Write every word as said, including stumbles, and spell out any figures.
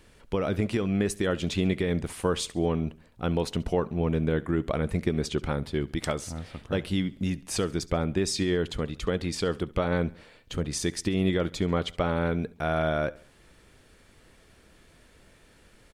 But I think he'll miss the Argentina game, the first one and most important one in their group, and I think he'll miss Japan too, because oh, like he, he served this ban this year, twenty twenty he served a ban, twenty sixteen he got a two-match ban. Uh,